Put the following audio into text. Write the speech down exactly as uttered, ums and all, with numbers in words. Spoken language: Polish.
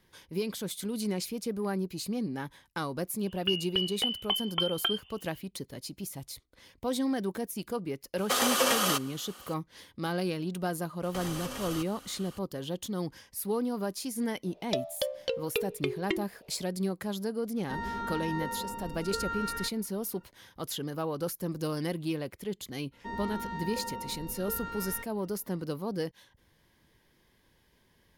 Większość ludzi na świecie była niepiśmienna, a obecnie prawie dziewięćdziesiąt procent dorosłych potrafi czytać i pisać. Poziom edukacji kobiet rośnie szczególnie szybko. Maleje liczba zachorowań na polio, ślepotę rzeczną, słoniowaciznę i AIDS. W ostatnich latach średnio każdego dnia kolejne trzysta dwadzieścia pięć tysięcy osób otrzymywało dostęp do energii elektrycznej, ponad dwieście tysięcy osób uzyskało dostęp do wody,